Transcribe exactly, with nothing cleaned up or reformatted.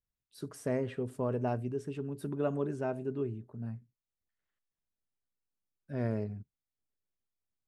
Succession, Euphoria da vida, seja muito sobre glamorizar a vida do rico, né? É,